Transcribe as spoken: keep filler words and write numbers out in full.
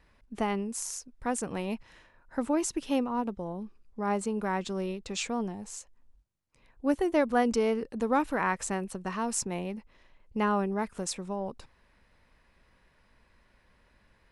Thence, presently, her voice became audible, rising gradually to shrillness. With it there blended the rougher accents of the housemaid, now in reckless revolt.